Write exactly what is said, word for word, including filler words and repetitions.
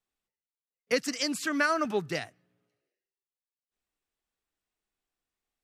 It's an insurmountable debt.